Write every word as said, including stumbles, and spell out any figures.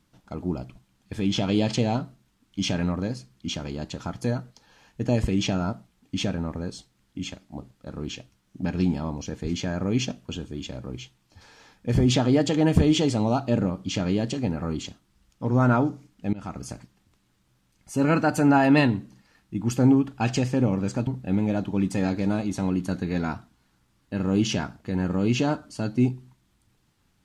kalkulatu. F isa gehi H da, isaren ordez, isa gehi H jartzea, eta F isa da, isaren ordez, isa, bueno, erro isa, berdina, vamos, F isa erro isa, pues F isa erro isa. F isa gehi H ken F isa izango da, erro isa gehi H ken erro isa. Orduan hau, hemen jarrezaket. Zer gertatzen da hemen, ikusten dut, H zero ordezkatu, hemen geratuko litzaidakena izango litzatekela erro isa ken erro isa, zati